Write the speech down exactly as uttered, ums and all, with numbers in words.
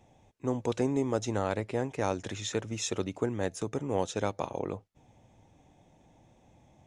non potendo immaginare che anche altri si servissero di quel mezzo per nuocere a Paolo.